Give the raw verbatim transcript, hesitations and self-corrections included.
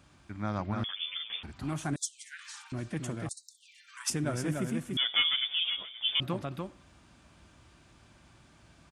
Nada bueno. No se han hecho. No hay techo de senda de déficit. Por tanto,